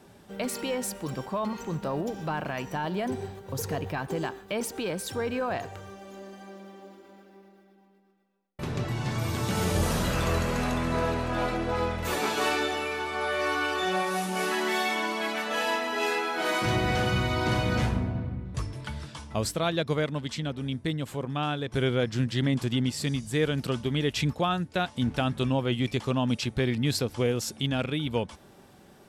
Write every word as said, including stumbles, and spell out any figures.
sbs.com.au barra Italian o scaricate la S B S Radio app. Australia, governo vicino ad un impegno formale per il raggiungimento di emissioni zero entro il duemilacinquanta, intanto nuovi aiuti economici per il New South Wales in arrivo.